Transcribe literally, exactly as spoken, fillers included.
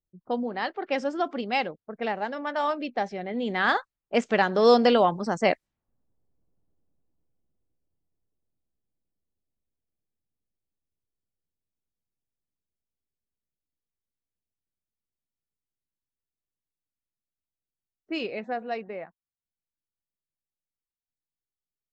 comunal, porque eso es lo primero, porque la verdad no me han dado invitaciones ni nada, esperando dónde lo vamos a hacer. Sí, esa es la idea.